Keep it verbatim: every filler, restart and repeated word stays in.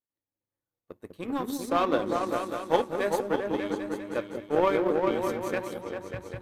But the king of Salem hoped desperately that the boy would be successful.